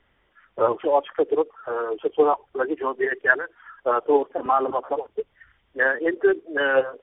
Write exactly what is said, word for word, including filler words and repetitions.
o'sha ochiqda turib o'sha so'roqlarga javob berayotgani to'g'risida ma'lumotlar oldik. Endi